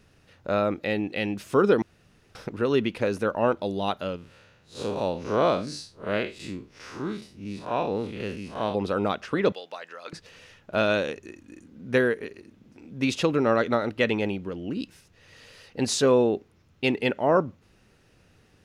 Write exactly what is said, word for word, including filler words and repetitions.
Um, and, and furthermore, really because there aren't a lot of so all drugs, right, to treat these problems, yeah, these problems are not treatable by drugs. Uh, they're, these children are not getting any relief. And so in, in our